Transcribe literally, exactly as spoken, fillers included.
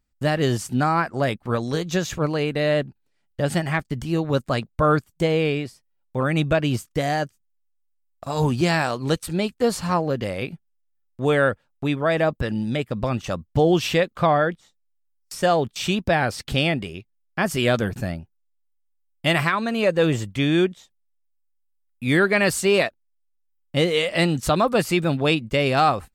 that is not like religious related, doesn't have to deal with like birthdays or anybody's death. Oh yeah, let's make this holiday where we write up and make a bunch of bullshit cards, sell cheap ass candy. That's the other thing. And how many of those dudes, you're going to see it. And some of us even wait day of.